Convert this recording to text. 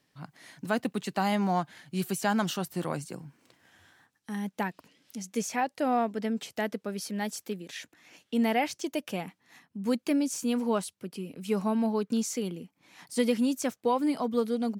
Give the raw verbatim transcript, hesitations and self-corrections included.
Давайте почитаємо Єфесянам шостий розділ. А, так, з десятого будемо читати по вісімнадцятий вірш. «І нарешті таке, будьте міцні в Господі, в Його могутній силі. Зодягніться в повний обладунок